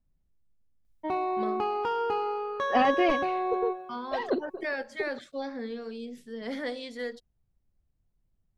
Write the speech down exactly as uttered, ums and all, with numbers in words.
吗？啊，对，哦，这个这个这个出的很有意思，一直